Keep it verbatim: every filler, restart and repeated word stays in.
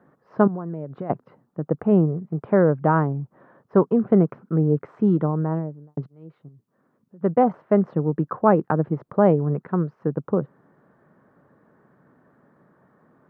Someone may object that the pain and terror of dying so infinitely exceed all manner of imagination that the best fencer will be quite out of his play when it comes to the puss.